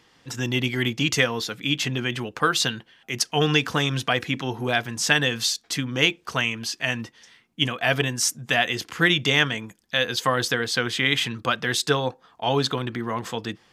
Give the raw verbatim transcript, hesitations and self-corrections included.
into the nitty-gritty details of each individual person. It's only claims by people who have incentives to make claims and, you know, evidence that is pretty damning as far as their association, but there's still always going to be wrongful deeds.